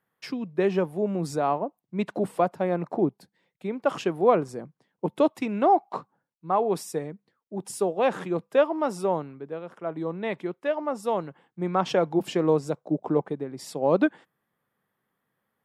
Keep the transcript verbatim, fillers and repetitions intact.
שהוא דז'ה וו מוזר מתקופת הינקות. כי אם תחשבו על זה, אותו תינוק, מה הוא עושה? הוא צורך יותר מזון, בדרך כלל יונק, יותר מזון ממה שהגוף שלו זקוק לו כדי לשרוד,